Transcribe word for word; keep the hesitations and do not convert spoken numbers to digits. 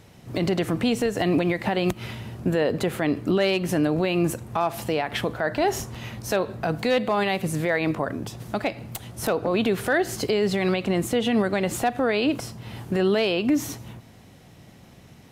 into different pieces, and when you're cutting the different legs and the wings off the actual carcass. So a good Bowie knife is very important. Okay, so what we do first is you're going to make an incision. We're going to separate the legs